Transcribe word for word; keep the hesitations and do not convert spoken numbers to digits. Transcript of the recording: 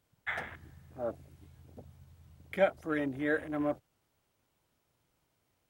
uh, cut for in here, and I'm going to